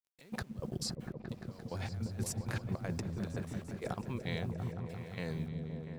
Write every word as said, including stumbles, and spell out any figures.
income levels. You know, have this kind of idea that, yeah, I'm a man, and